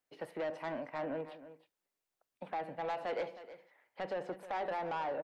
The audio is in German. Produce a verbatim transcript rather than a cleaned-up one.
ich das wieder tanken kann. Und ich weiß nicht, dann war es halt echt, ich hatte das so zwei, drei Mal.